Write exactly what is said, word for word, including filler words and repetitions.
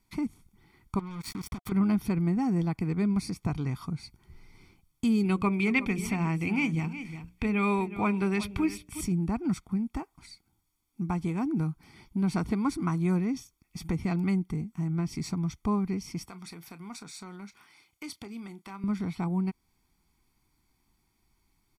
como si esta fuera una enfermedad de la que debemos estar lejos. Y no conviene, no conviene pensar, pensar en, ella, en ella, pero, pero cuando después, después, sin darnos cuenta, va llegando. Nos hacemos mayores, especialmente, además si somos pobres, si estamos enfermos o solos, experimentamos las lagunas